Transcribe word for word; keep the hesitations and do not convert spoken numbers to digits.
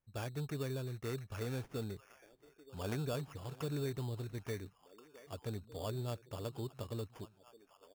Batting కి వెళ్లాలంటే భయం వేస్తుంది. మలింగ యార్కర్లు వేయడం మొదలుపెట్టాడు. అతని బాల్ నా తలకు తగలొచ్చు.